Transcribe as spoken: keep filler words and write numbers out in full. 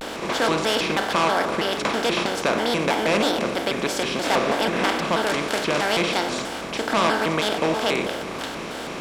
Utilization of power creates conditions that mean that many of the big decisions that will impact hundreds of generations to come remain opaque.